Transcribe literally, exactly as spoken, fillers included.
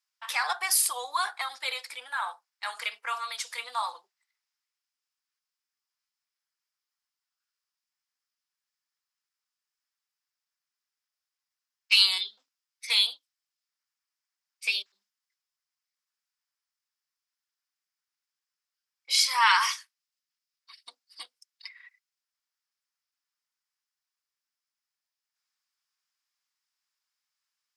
aquela pessoa é um perito criminal. É um crime, provavelmente um criminólogo. Sim, sim, sim. Já.